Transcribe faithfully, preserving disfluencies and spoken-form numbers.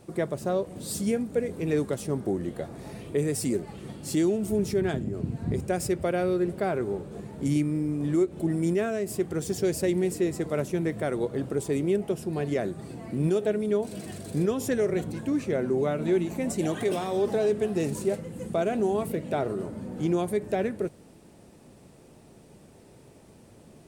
Lo que ha pasado siempre en la educación pública. Es decir, si un funcionario está separado del cargo y culminada ese proceso de seis meses de separación de cargo, el procedimiento sumarial no terminó, no se lo restituye al lugar de origen, sino que va a otra dependencia para no afectarlo y no afectar el proceso.